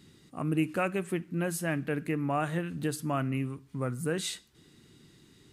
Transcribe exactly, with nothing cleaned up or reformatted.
America के fitness centre के माहिर जिस्मानी वर्जिश